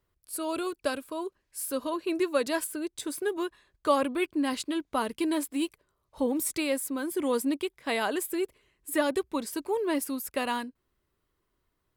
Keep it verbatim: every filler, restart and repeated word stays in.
ژورو طرفو سٕہو ہنٛد وجہ سۭتۍ چھس نہٕ بہٕ کاربیٹ نیشنل پارکہِ نزدیک ہوم سٹے یس منٛز روزنہٕ کہ خیالہٕ سۭتۍ زیادٕ پرسکون محسوس کران۔